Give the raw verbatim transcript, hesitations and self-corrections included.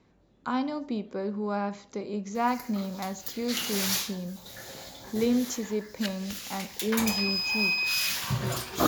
I know people who have the exact name as Q Shin Kim, Lim Chiziping, and Oon Ji Teik.